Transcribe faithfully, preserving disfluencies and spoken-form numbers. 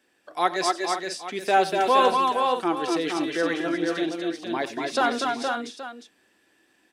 August, August, August twenty twelve, conversation with Barry Livingston, My Three Sons.